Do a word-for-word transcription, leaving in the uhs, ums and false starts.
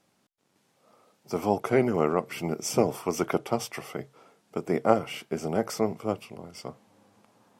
The volcano eruption itself was a catastrophe, but the ash is an excellent fertilizer.